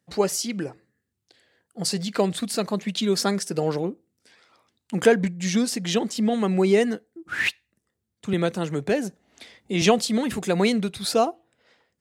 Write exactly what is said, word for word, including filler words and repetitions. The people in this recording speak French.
Poids cible, on s'est dit qu'en dessous de cinquante-huit virgule cinq kilos c'était dangereux. Donc là, le but du jeu, c'est que gentiment, ma moyenne, tous les matins, je me pèse. Et gentiment, il faut que la moyenne de tout ça,